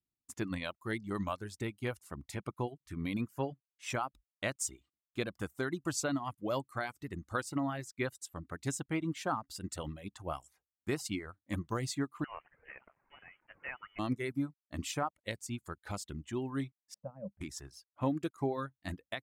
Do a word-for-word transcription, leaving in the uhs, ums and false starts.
Instantly upgrade your Mother's Day gift from typical to meaningful. Shop Etsy. Get up to thirty percent off well-crafted and personalized gifts from participating shops until May twelfth. This year, embrace your career Mom gave you and shop Etsy for custom jewelry, style pieces, home decor, and